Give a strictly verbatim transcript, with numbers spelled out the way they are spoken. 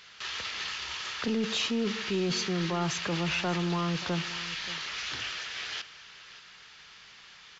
включи песню баскова шарманка.